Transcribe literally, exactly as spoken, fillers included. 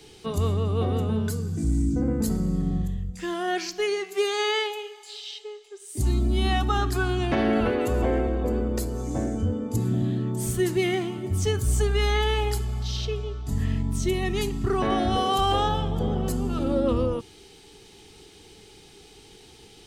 Каждый вечер с неба блюз светит свечи, темень прочь.